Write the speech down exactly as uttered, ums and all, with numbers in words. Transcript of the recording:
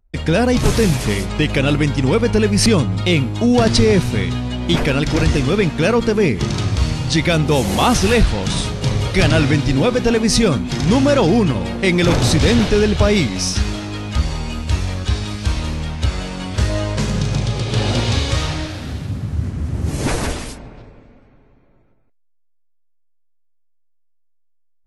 Clara y Potente de Canal veintinueve Televisión en U H F y Canal cuarenta y nueve en Claro T V. Llegando más lejos, Canal veintinueve Televisión, número uno en el occidente del país.